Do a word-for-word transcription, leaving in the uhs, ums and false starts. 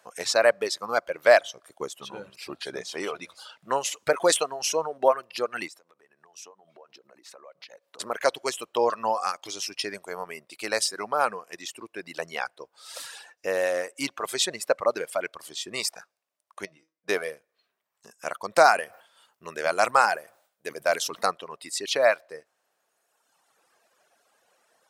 E sarebbe secondo me perverso che questo certo, non succedesse. Io lo dico, non so, per questo non sono un buon giornalista, va bene, non sono un buon giornalista, lo accetto. Smarcato questo, torno a cosa succede in quei momenti, che l'essere umano è distrutto e dilaniato. Eh, il professionista però deve fare il professionista, quindi deve raccontare, non deve allarmare, deve dare soltanto notizie certe.